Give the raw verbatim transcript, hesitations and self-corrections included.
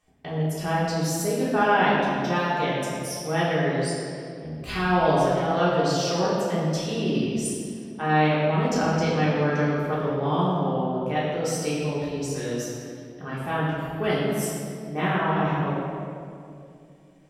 And it's time to say goodbye to jackets and sweaters and cowls and hello to shorts and tees. I wanted to update my wardrobe for the long haul, get those staple pieces, and I found quince. Now I have a